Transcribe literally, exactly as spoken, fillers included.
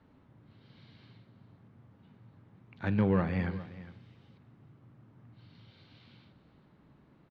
I know where I am.